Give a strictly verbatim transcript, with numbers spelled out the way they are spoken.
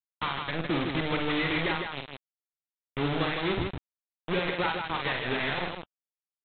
อ่านหนังสือพิมพ์วันนี้หรือยังรู้ไหมเรื่องกลางข่าวใหญ่แล้ว